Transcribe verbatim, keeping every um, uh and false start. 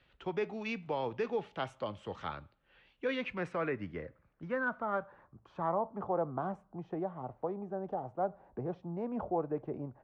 تو بگویی باده گفتست آن سخن. یا یک مثال دیگه، یه نفر شراب میخوره، مست میشه، یه حرفایی میزنه که اصلا بهش نمیخورده که این